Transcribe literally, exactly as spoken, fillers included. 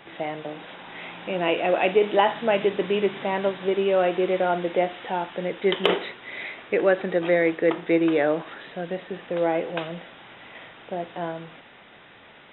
sandals. And I, I, I did, last time I did the beaded sandals video, I did it on the desktop, and it didn't, it wasn't a very good video. So this is the right one. But, um,